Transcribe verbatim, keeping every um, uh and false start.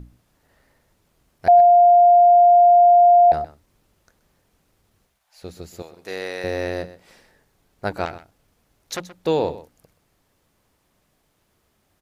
やん。そうそうそう。で、なんか、ちょっと、